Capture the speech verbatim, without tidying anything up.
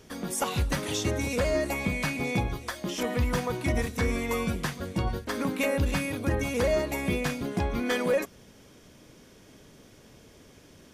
بصحتك حشديها لي، شوف اليوم كي درتيلي، لو كان غير قلتيها لي من والو.